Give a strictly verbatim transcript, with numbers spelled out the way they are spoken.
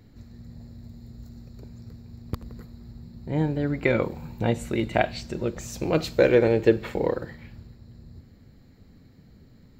And there we go, nicely attached. It looks much better than it did before.